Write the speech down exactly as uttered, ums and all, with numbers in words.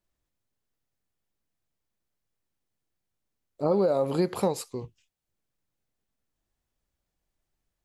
Ah ouais, un vrai prince, quoi.